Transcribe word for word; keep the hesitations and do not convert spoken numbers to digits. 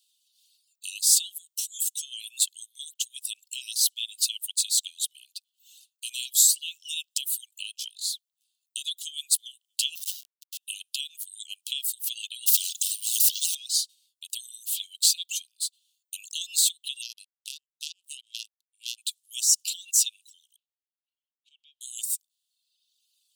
Uh, silver proof coins are marked with an S, meaning San Francisco's mint, and they have slightly different edges. Other coins mark D for uh, Denver and P for Philadelphia are also S, but there are a few exceptions. An uncirculated mint Wisconsin quarter could be worth